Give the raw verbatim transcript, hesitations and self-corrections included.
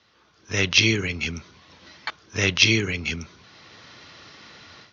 They're jeering him. They're jeering him.